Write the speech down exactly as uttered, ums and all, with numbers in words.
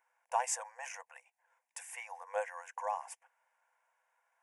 die so miserably, to feel the murderer's grasp.